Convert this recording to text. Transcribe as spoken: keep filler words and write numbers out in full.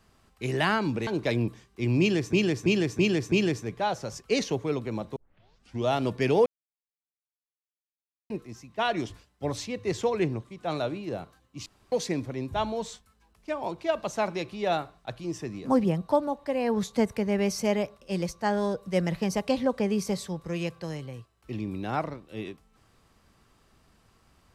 El hambre en, en miles, miles, miles, miles, miles de casas. Eso fue lo que mató al ciudadano. Pero hoy, sicarios, por siete soles nos quitan la vida. Y si nos enfrentamos, ¿qué, qué va a pasar de aquí a, a quince días? Muy bien. ¿Cómo cree usted que debe ser el estado de emergencia? ¿Qué es lo que dice su proyecto de ley? Eliminar... Eh,